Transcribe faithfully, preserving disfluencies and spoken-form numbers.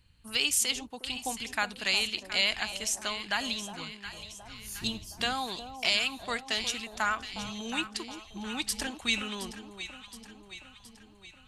talvez seja um pouquinho complicado para ele é a questão da língua. Então, é importante ele estar muito, muito tranquilo no,